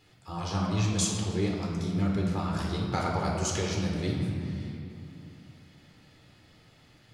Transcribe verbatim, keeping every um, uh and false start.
En janvier, je me suis retrouvé, entre guillemets, un peu devant rien par rapport à tout ce que je venais de vivre.